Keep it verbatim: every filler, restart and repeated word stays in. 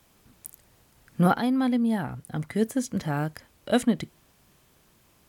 Nur einmal im Jahr, am kürzesten Tag, öffnete